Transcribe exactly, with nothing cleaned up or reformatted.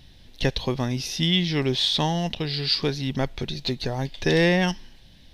quatre-vingts ici, je le centre, je choisis ma police de caractère.